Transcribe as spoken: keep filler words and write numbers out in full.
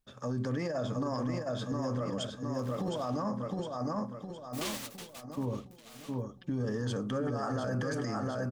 Auditorías, no, auditorías, no, otra cosa, no, otra cosa, ¿no? Cuba, ¿no? Cuba, ¿no? Cuba, ¿no? Cuba, Cuba, Cuba, y eso. Tú eres la, la de testing, la de